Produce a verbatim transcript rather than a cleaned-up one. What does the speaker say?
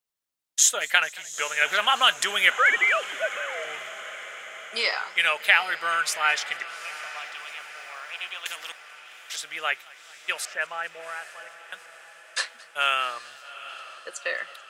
Just like kind of keep building it up because I'm, I'm not doing it for anybody else. Yeah. You know, calorie burn slash conditioning. I'm not doing it for maybe like a little just to be like feel semi more athletic. Um, That's fair.